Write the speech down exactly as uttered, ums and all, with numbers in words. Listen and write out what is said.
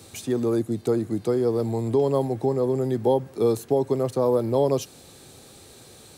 Shtjellë edhe i kujtoj, i kujtoj edhe mundona më kone edhe unë një babë, s'pakun është edhe nanash.